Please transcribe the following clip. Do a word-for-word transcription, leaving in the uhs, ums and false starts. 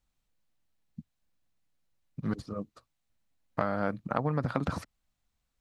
بالظبط. فأول ما دخلت